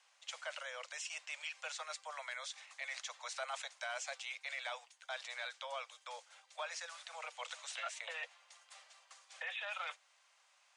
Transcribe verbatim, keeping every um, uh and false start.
dicho que alrededor de siete mil personas por lo menos en el Chocó están afectadas allí en el, en el Alto Agudo. ¿Cuál es el último reporte que ustedes tienen? Eh, ese reporte